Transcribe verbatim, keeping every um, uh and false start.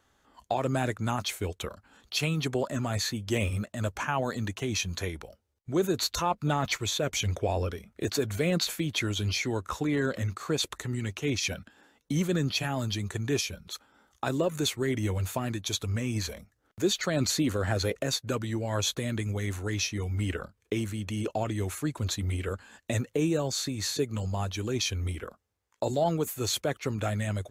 automatic notch filter, changeable M I C gain, and a power indication table. With its top-notch reception quality, its advanced features ensure clear and crisp communication, even in challenging conditions. I love this radio and find it just amazing. This transceiver has a S W R standing wave ratio meter, A V D audio frequency meter, and A L C signal modulation meter, along with the Spectrum Dynamic